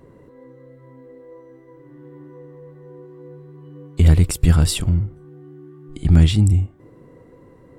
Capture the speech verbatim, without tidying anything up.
Et à l'expiration, imaginez